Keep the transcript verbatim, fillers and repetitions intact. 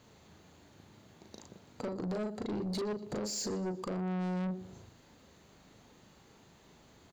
когда придет посылка мне